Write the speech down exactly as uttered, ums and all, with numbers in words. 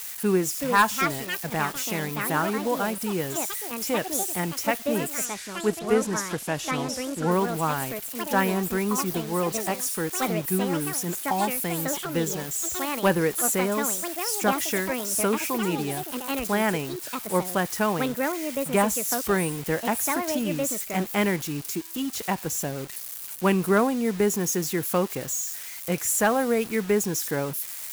who is passionate about sharing valuable ideas, tips, and techniques with business professionals worldwide. Diane brings you the world's experts and gurus in all things business, whether it's sales, structure, social media, planning, or plateauing. Guests bring their expertise and energy to each episode. When growing your business is your focus, accelerate your business growth